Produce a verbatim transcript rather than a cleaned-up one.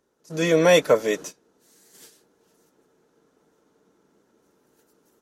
What do you make of it?